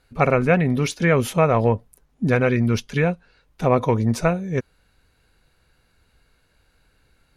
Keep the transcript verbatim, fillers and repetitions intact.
Iparraldean industria auzoa dago, janari-industria, tabakogintza eta